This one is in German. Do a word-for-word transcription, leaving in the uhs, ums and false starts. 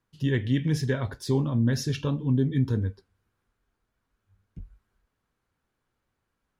Die Ergebnisse der Aktion am Messestand und im Internet.